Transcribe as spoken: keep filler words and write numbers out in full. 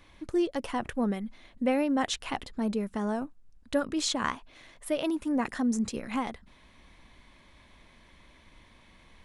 Simply a kept woman, very much kept, my dear fellow. Don't be shy. Say anything that comes into your head.